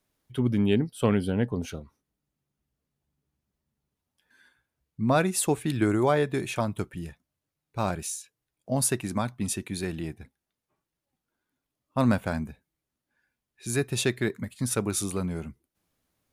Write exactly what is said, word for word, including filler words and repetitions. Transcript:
Mektubu dinleyelim, sonra üzerine konuşalım. Marie-Sophie Leroy de Chantepie, Paris, on sekiz Mart bin sekiz yüz elli yedi. Hanımefendi, size teşekkür etmek için sabırsızlanıyorum.